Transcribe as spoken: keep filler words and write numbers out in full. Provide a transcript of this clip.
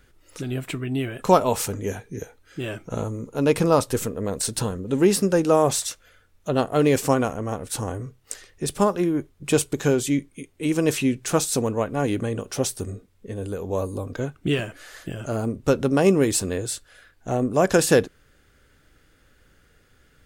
Then you have to renew it. Quite often, yeah, yeah. Yeah. Um, and they can last different amounts of time. But the reason they last an, only a finite amount of time is partly just because you, even if you trust someone right now, you may not trust them in a little while longer. Yeah, yeah. Um, but the main reason is, um, like I said,